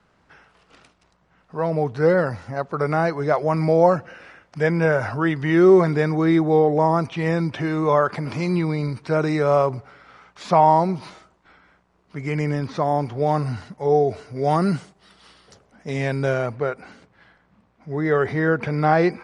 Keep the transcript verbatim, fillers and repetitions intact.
We're almost there. After tonight, we got one more, then the review, and then we will launch into our continuing study of Psalms, beginning in Psalms one oh one. And uh, but we are here tonight